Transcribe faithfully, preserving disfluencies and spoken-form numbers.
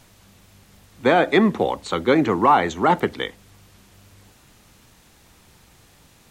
Their imports are going to rise rapidly.